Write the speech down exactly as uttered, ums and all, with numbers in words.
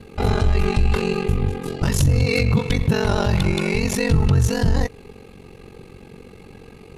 असे गुपित आहे जे उमजाय